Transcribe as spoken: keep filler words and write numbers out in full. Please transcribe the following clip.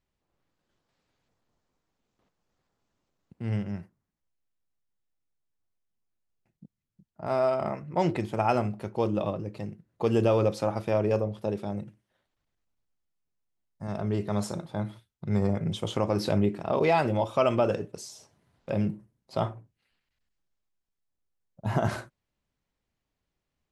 إمم، إمم. آآ ممكن في العالم ككُل آه، لكن كل دولة بصراحة فيها رياضة مختلفة يعني. آآ أمريكا مثلًا فاهم؟ م مش مشهورة خالص في أمريكا، أو يعني مؤخرًا بدأت بس. فاهمني؟ صح؟